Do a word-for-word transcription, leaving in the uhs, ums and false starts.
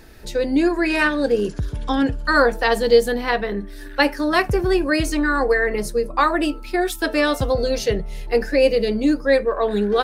to a new reality on earth as it is in heaven. By collectively raising our awareness, we've already pierced the veils of illusion and created a new grid where only love